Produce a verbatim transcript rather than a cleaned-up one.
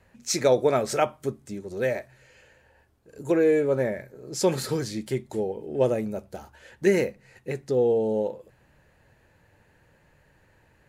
チが行うスラップっていうことで、これはねその当時結構話題になった。でえっと